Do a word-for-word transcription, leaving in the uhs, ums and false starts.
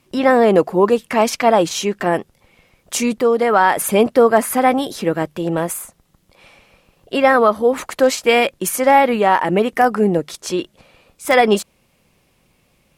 イランへの攻撃開始からいっしゅうかん、中東では戦闘がさらに広がっています。イランは報復としてイスラエルやアメリカ軍の基地、さらに